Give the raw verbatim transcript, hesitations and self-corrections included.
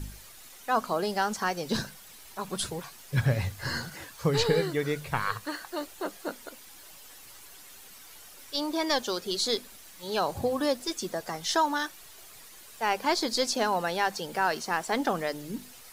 绕口令刚刚差一点就绕不出来。对，我觉得有点卡。今天的主题是：你有忽略自己的感受吗？在开始之前，我们要警告一下三种人。